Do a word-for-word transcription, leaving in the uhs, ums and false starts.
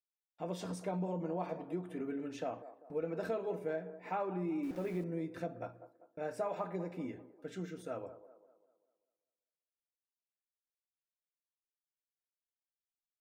هذا الشخص كان بهرب من واحد بده يقتله بالمنشار، ولما دخل الغرفة حاول طريق انه يتخبى، فساوى حركة ذكية. فشوف شو ساوى.